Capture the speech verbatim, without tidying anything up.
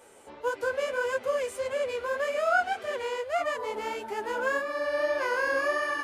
乙女の恋するにものような可憐ならねないかなわ